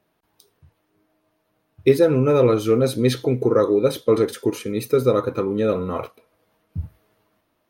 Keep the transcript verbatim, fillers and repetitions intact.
És en una de les zones més concorregudes pels excursionistes de la Catalunya del Nord.